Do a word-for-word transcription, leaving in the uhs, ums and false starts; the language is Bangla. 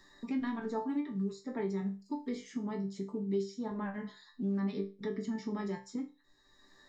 ওকে না, মানে যখন আমি একটু বুঝতে পারি যে আমি খুব বেশি সময় দিচ্ছি, খুব বেশি আমার উম, মানে এটার পিছনে সময় যাচ্ছে,